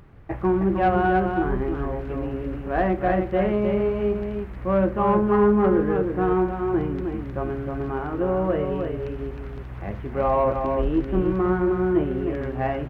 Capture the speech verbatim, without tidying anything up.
Cùng giàu mai ngô kim phải cái thế, for con mong được coming, coming from miles away. Has she brought me some money, or has